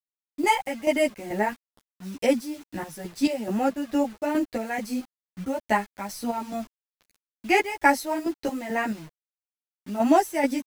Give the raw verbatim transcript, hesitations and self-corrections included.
Ne ege ɖe ge la, yi edzi nàzɔ dziehe mɔdodo gbãtɔ la dzi ɖo ta kasɔa mɔ. Ge ɖe kasɔa nutome la me. Nɔ mɔ sia dzi